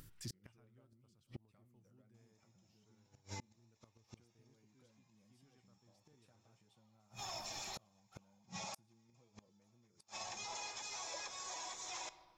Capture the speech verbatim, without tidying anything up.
τις καθαριότητας, ας πούμε, ότι φοβούνται τους μεταδόχους ασθενείς, κυρίως για τα περιστέρια.